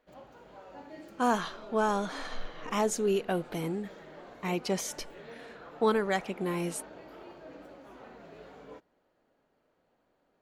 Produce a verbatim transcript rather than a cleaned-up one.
Ah, well, as we open, I just want to recognize